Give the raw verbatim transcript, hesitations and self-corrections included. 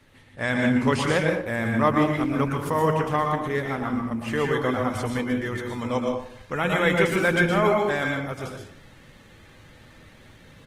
Um, Coachlet, um, Robbie, I'm looking forward to talking to you, and I'm, I'm sure we're going to have some interviews coming up. But anyway, just to let you know, um, as a